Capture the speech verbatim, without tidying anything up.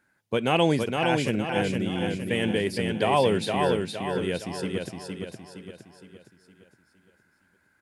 But not only is the passion and the fan base and the dollars here for the S E C, but